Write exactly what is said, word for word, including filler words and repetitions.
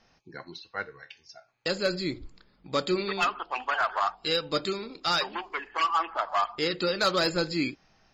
ga Mustapha da bakinsa. S S G batun an ka tambaya ba. Eh batun a mun bai san ansa ba. Eh to ina zuwa S S G